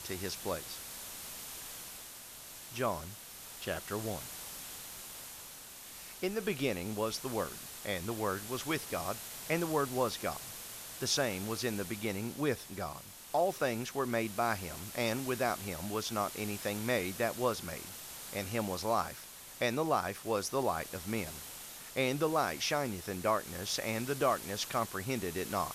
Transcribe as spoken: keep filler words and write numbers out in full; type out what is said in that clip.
to his place. John chapter one. In the beginning was the Word, and the Word was with God, and the Word was God. The same was in the beginning with God. All things were made by him, and without him was not anything made that was made. And him was life, and the life was the light of men. And the light shineth in darkness, and the darkness comprehended it not.